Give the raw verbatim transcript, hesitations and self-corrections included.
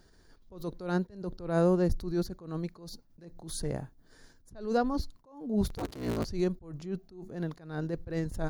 postdoctorante en Doctorado de Estudios Económicos de CUSEA. Saludamos con gusto a quienes nos siguen por YouTube en el canal de prensa